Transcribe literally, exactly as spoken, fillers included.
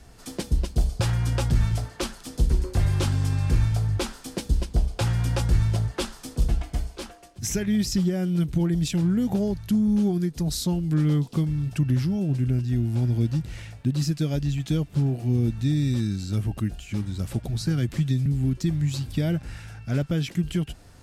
Salut, c'est Yann pour l'émission Le Grand Tout. On est ensemble comme tous les jours, du lundi au vendredi, de dix-sept heures à dix-huit heures pour des infocultures, des infoconcerts et puis des nouveautés musicales. À la page culture